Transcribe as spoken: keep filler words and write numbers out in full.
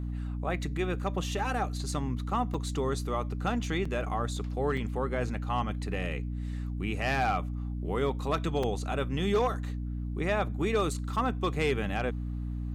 I'd like to give a couple shout outs to some comic book stores throughout the country that are supporting Four Guys in a Comic today. We have Royal Collectibles out of New York. We have Guido's Comic Book Haven out of